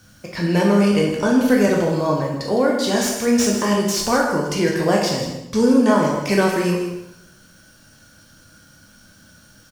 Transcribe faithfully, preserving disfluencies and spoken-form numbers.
Commemorate an unforgettable moment or just bring some added sparkle to your collection, Blue Nile can offer you